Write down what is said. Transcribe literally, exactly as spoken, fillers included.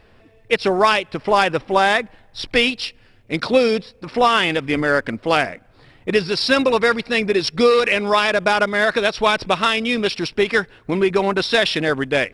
It's a right to fly the flag. Speech includes the flying of the American flag. It is the symbol of everything that is good and right about America. That's why it's behind you, Mister Speaker, when we go into session every day.